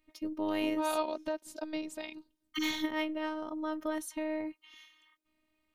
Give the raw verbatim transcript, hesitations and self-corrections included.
two boys. Wow, that's amazing. I know. Allah bless her.